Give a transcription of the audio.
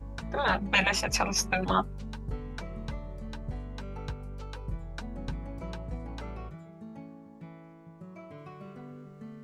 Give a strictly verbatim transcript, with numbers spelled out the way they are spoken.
Tämä merece çalıştırma.